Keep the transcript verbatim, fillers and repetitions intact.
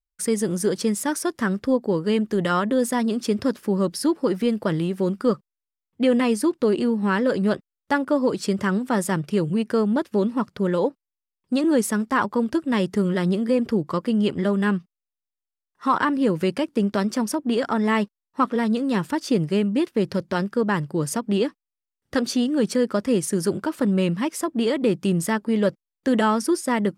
xây dựng dựa trên xác suất thắng thua của game, từ đó đưa ra những chiến thuật phù hợp giúp hội viên quản lý vốn cược. Điều này giúp tối ưu hóa lợi nhuận, tăng cơ hội chiến thắng và giảm thiểu nguy cơ mất vốn hoặc thua lỗ. Những người sáng tạo công thức này thường là những game thủ có kinh nghiệm lâu năm. Họ am hiểu về cách tính toán trong sóc đĩa online, hoặc là những nhà phát triển game biết về thuật toán cơ bản của sóc đĩa. Thậm chí người chơi có thể sử dụng các phần mềm hack sóc đĩa để tìm ra quy luật, từ đó rút ra được